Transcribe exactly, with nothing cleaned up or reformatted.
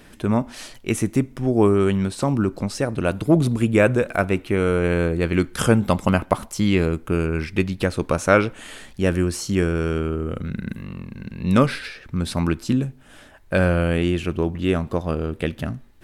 justement. Et c'était pour, euh, il me semble, le concert de la Drugs Brigade, avec, euh, il y avait le Crunt en première partie, euh, que je dédicace au passage. Il y avait aussi euh, Noche, me semble-t-il, euh, et je dois oublier encore euh, quelqu'un.